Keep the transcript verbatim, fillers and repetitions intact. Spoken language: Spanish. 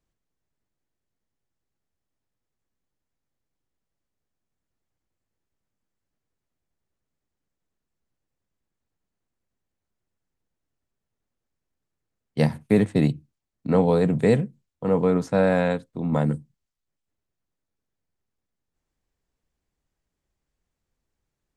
Ya, ¿qué preferí? ¿No poder ver o no poder usar tus manos?